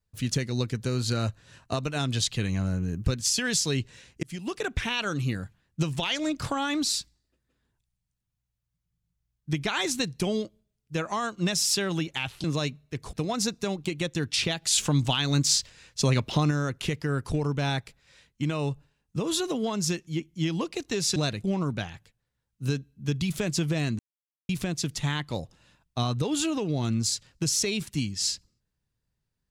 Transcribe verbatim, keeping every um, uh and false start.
If you take a look at those, uh, uh, but no, I'm just kidding. Uh, but seriously, if you look at a pattern here, the violent crimes, the guys that don't, that aren't necessarily athletes, like the the ones that don't get, get their checks from violence, so like a punter, a kicker, a quarterback, you know, those are the ones that you, you look at this athletic cornerback, the the defensive end, defensive tackle. Uh, those are the ones, the safeties.